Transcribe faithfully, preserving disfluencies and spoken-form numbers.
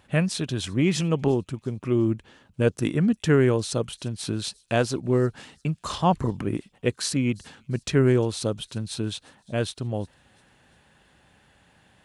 Hence it is reasonable to conclude that the immaterial substances, as it were, incomparably exceed material substances as to multiplicity.